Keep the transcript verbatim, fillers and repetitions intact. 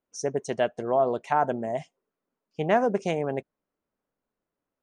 exhibited at the Royal Academy. He never became an